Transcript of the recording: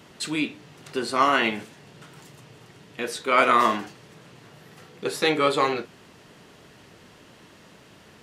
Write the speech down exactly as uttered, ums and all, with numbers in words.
sweet design. It's got um this thing goes on the